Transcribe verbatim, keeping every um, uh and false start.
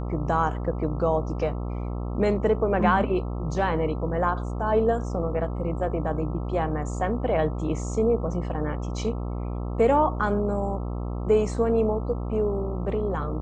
più dark, più gotiche, mentre poi magari generi come l'hardstyle sono caratterizzati da dei B P M sempre altissimi, quasi frenetici, però hanno dei suoni molto più brillanti.